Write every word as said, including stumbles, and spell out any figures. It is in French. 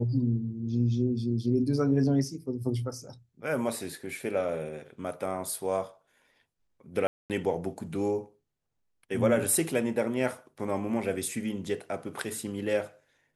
J'ai j'ai- j'ai- j'ai les deux ingrédients ici, il faut, faut que je fasse ça. Ouais, moi, c'est ce que je fais là, euh, matin, soir, de la journée, boire beaucoup d'eau. Et voilà, je Mm. sais que l'année dernière, pendant un moment, j'avais suivi une diète à peu près similaire.